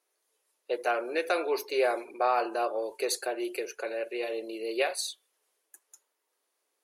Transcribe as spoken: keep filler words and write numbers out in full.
Eta honetan guztian ba al dago kezkarik Euskal Herriaren ideiaz?